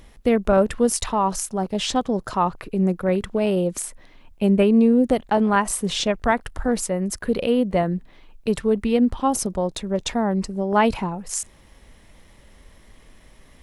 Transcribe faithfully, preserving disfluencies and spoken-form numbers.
Their boat was tossed like a shuttlecock in the great waves, and they knew that unless the shipwrecked persons could aid them, it would be impossible to return to the lighthouse.